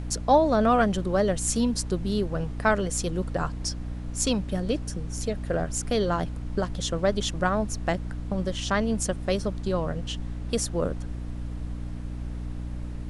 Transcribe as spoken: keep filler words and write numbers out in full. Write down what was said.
All an orange dweller seems to be when carelessly looked at. Simply a little, circular, scale-like, blackish or reddish-brown speck on the shining surface of the orange, his word.